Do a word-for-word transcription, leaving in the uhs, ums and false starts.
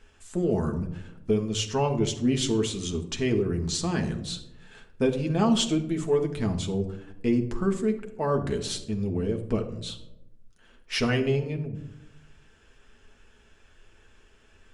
form than the strongest resources of tailoring science, that he now stood before the council a perfect Argus in the way of buttons, shining and